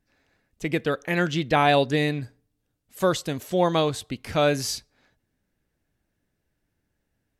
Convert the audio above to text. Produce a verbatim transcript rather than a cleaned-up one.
to get their energy dialed in, first and foremost, because